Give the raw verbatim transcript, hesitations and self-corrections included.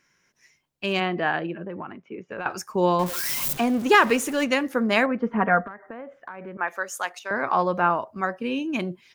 And, uh, you know, they wanted to, so that was cool. And yeah, basically then from there, we just had our breakfast. I did my first lecture all about marketing and